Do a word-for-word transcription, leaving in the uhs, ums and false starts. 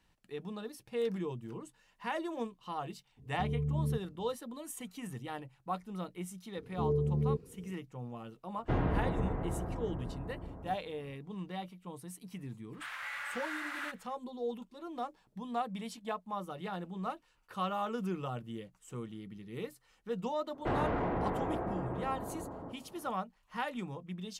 E, bunlara biz P bloğu diyoruz. Helyumun hariç değerli elektron sayıları dolayısıyla bunların sekizdir. Yani baktığımız zaman S iki ve P altı toplam sekiz elektron vardır. Ama helyumun S iki olduğu için de değer, e, bunun değerli elektron sayısı ikidir diyoruz. Son yörüngeleri tam dolu olduklarından bunlar bileşik yapmazlar. Yani bunlar kararlıdırlar diye söyleyebiliriz. Ve doğada bunlar atomik bulunur. Yani siz hiçbir zaman helyumu bir bileşik